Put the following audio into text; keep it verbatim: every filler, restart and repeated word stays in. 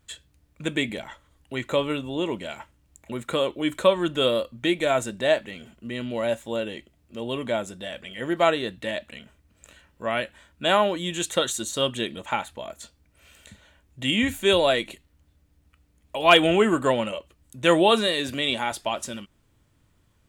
the big guy. We've covered the little guy. We've co- we've covered the big guys adapting, being more athletic. The little guys adapting. Everybody adapting, right? Now you just touched the subject of high spots. Do you feel like, like when we were growing up, there wasn't as many high spots in them?